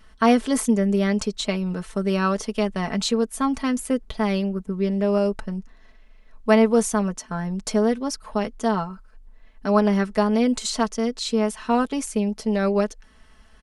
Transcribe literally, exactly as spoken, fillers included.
I have listened in the antechamber for the hour together, and she would sometimes sit playing with the window open, when it was summer-time, till it was quite dark, and when I have gone in to shut it, she has hardly seemed to know what